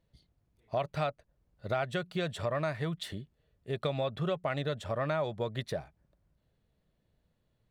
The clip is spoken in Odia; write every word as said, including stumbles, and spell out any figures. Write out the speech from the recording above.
ଅର୍ଥାତ୍, ରାଜକୀୟ ଝରଣା ହେଉଛି ଏକ ମଧୁର ପାଣିର ଝରଣା ଓ ବଗିଚା ।